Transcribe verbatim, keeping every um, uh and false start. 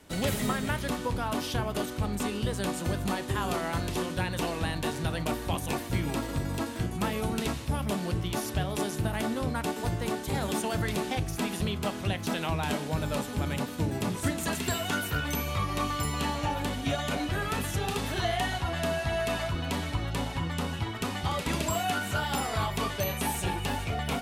With my magic book I'll shower those clumsy lizards with my power until dinosaur land is nothing but fossil fuel. My only problem with these spells is that I know not what they tell, so every hex leaves me perplexed and all I want are those plumbing fools. Princess Dorothea, you're not so clever. All your words are alphabets,